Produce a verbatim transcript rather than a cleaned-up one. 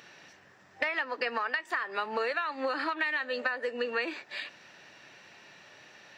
Đây là một cái món đặc sản mà mới vào mùa, hôm nay là mình vào rừng mình mới